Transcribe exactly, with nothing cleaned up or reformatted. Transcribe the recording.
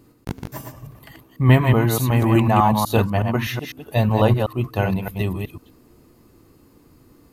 Members may renounce their membership and later return if they wish.